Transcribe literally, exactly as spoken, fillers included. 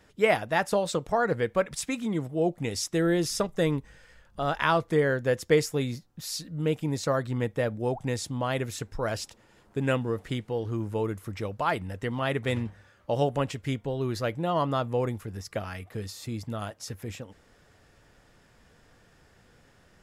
Yeah, that's also part of it. But speaking of wokeness, there is something uh, out there that's basically making this argument that wokeness might have suppressed the number of people who voted for Joe Biden, that there might have been a whole bunch of people who was like, no, I'm not voting for this guy because he's not sufficient.